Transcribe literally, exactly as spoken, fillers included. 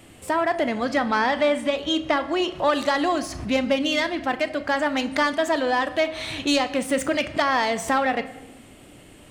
Ahora tenemos llamada desde Itagüí. Olga Luz, bienvenida a Mi Parque Tu Casa. Me encanta saludarte y a que estés conectada a esta hora.